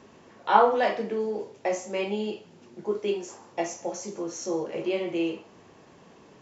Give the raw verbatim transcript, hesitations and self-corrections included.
I would like to do as many good things as possible so at the end of the day